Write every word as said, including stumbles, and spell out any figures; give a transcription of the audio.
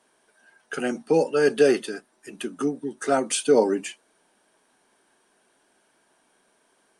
can import their data into Google Cloud Storage.